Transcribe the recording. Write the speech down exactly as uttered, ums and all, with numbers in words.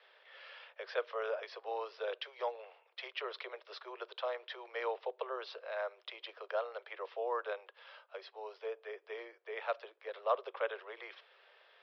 Except for, I suppose, uh, two young teachers came into the school at the time, two Mayo footballers, um, T J Kilgallen and Peter Ford, and I suppose they, they, they, they have to get a lot of the credit, really.